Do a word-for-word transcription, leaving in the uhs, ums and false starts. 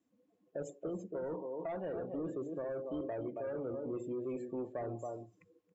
As principal, Khan had abused his authority by withdrawing and misusing school funds.